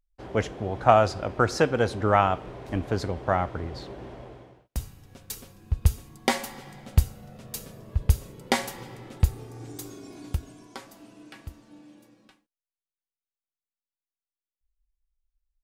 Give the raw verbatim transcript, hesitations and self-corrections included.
which will cause a precipitous drop in physical properties.